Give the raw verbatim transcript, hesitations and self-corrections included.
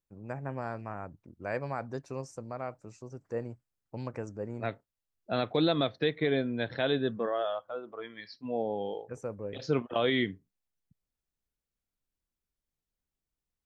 ان احنا مع مع اللعيبه ما عدتش نص الملعب في الشوط الثاني، هم كسبانين. انا انا كل ما افتكر ان خالد إبرا... خالد ابراهيم اسمه ياسر ابراهيم. ياسر ابراهيم